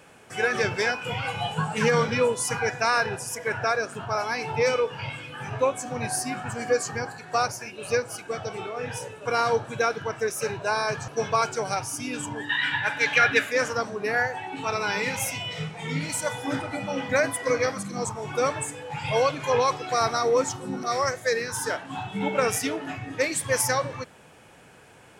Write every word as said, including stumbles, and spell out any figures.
Grande evento que reuniu secretários e secretárias do Paraná inteiro, em todos os municípios, um investimento que passa em duzentos e cinquenta milhões para o cuidado com a terceira idade, combate ao racismo, a defesa da mulher paranaense. E isso é fruto de um grandes programas que nós montamos, onde coloca o Paraná hoje como a maior referência no Brasil, em especial no